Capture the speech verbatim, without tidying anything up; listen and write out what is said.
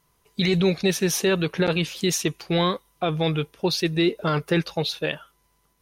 Il est donc nécessaire de clarifier ces points avant de procéder à un tel transfert.